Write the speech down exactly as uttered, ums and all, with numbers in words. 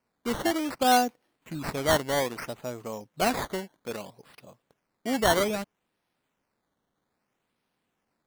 به سه روز بعد کیسه‌ور بار سفر را بست و به راه افتاد. او برایم